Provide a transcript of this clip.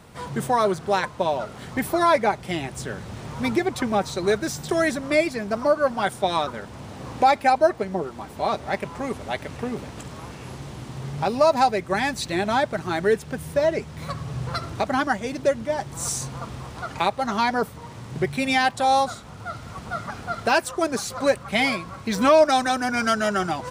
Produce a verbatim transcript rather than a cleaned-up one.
before I was blackballed, before I got cancer. I mean, given too much to live. This story is amazing. The murder of my father. By Cal Berkeley murdered my father. I can prove it. I can prove it. I love how they grandstand Oppenheimer. It's pathetic. Oppenheimer hated their guts. Oppenheimer, Bikini Atolls, that's when the split came. He's no, no, no, no, no, no, no, no, no.